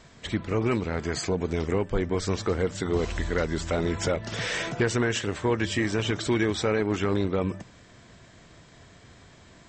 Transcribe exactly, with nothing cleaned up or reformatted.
Program Radija Slobodna Evropa i bosansko-hercegovačkih radiostanica. Ja sam Ešref Hodžić i iz našeg studija u Sarajevu želim vam